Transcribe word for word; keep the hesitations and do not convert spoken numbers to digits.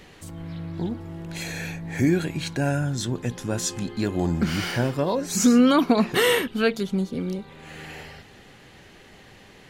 Hm? Höre ich da so etwas wie Ironie heraus? No, wirklich nicht, Emil.